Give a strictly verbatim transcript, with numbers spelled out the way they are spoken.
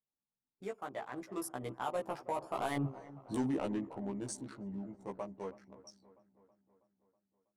Hier fand er Anschluss an den Arbeitersportverein sowie an den Kommunistischen Jugendverband Deutschlands.